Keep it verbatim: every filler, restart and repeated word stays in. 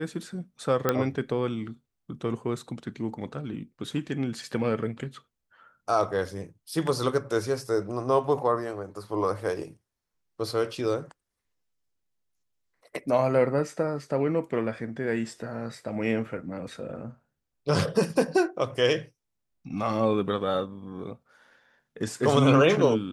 decirse. O sea, Ah, realmente todo el, todo el juego es competitivo como tal y pues sí, tiene el sistema de ranked. ah, ok, sí. Sí, pues es lo que te decía, este, no, no lo puedo jugar bien, güey, entonces pues lo dejé ahí. Pues se ve chido, ¿eh? No, la verdad está, está bueno, pero la gente de ahí está, está muy enferma, o sea, Ok. no, de verdad. Es, es Como en el mucho. Rainbow.